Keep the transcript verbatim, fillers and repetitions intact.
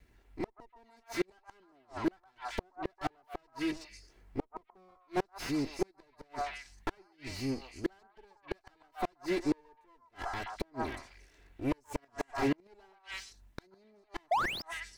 Mekpɔkpɔ matsi la anɔ blaatɔ̃ kple alafa dzi. Mekpɔkpɔ matsi ƒe dzadza ayi dzi blaadre kple alafa dzi le ɣetrɔ atɔ̃ me. Le zada enyi la, anyinu afa